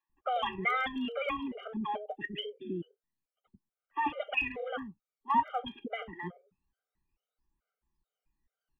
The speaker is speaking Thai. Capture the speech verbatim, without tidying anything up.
ก่อนหน้านี้ก็ยังทำงานปกติดีใครจะไปรู้ล่ะว่าเขาคิดแบบนั้น